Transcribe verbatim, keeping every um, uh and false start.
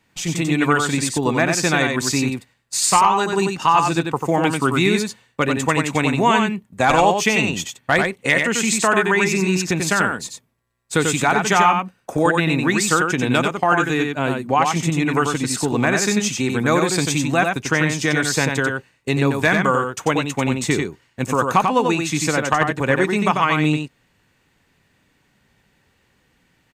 Washington University School of Medicine, I had received solidly positive performance reviews, but in twenty twenty-one, that all changed, right? After she started raising these concerns. So she got a job coordinating research in another part of the uh, Washington University School of Medicine. She gave her notice, and she left the Transgender Center in November twenty twenty-two. And for a couple of weeks, she said, I tried to put everything behind me.